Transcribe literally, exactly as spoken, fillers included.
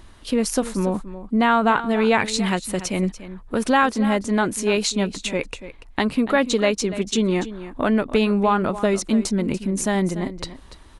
She was sophomore, now that the reaction had set in, was loud in her denunciation of the trick, and congratulated Virginia on not being one of those intimately concerned in it.